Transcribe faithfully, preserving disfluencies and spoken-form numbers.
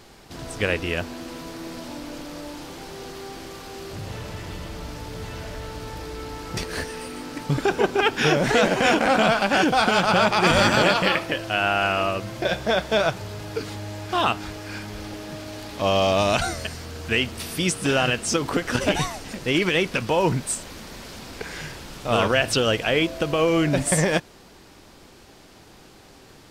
It's a good idea. um, huh. Uh. They feasted on it so quickly. They even ate the bones. Oh. The rats are like, I ate the bones.